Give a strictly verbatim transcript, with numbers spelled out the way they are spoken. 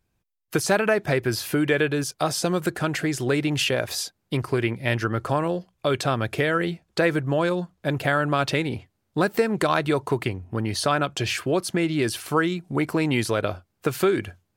The Saturday paper's food editors are some of the country's leading chefs, including Andrew McConnell, Otama Carey, David Moyle and Karen Martini. Let them guide your cooking when you sign up to Schwartz Media's free weekly newsletter, The Food.